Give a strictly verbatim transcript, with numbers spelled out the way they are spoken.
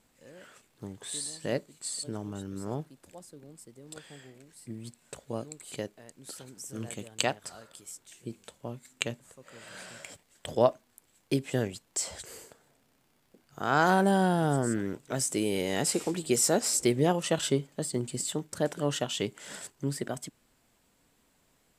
Donc sept, normalement. huit, trois, quatre. Donc quatre. huit, trois, quatre. trois. Et puis un huit. Voilà. Ah, c'était assez compliqué. Ça, c'était bien recherché. Ça, c'est une question très très recherchée. Donc c'est parti.